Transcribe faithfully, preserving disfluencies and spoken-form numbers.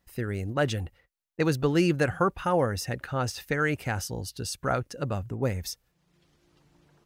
theory and legend, it was believed that her powers had caused fairy castles to sprout above the waves.